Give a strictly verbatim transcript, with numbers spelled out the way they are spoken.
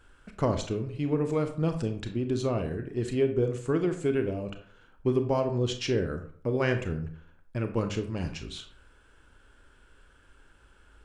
costume, he would have left nothing to be desired if he had been further fitted out with a bottomless chair, a lantern, and a bunch of matches.